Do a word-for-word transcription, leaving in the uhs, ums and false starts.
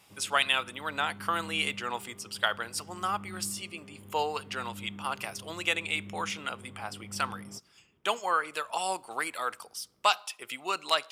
this right now, then you are not currently a Journal Feed subscriber and so will not be receiving the full Journal Feed podcast, only getting a portion of the past week summaries. Don't worry, they're all great articles, but if you would like